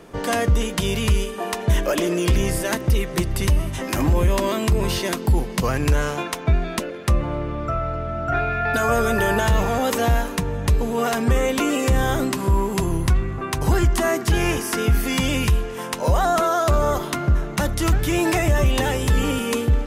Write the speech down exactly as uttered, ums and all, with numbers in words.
Kadigiri waliniliza tibiti na moyo wangu shakupana, na wewe ndo nahodha wa meli yangu, huhitaji C V. Oh, atukinge ya ilahi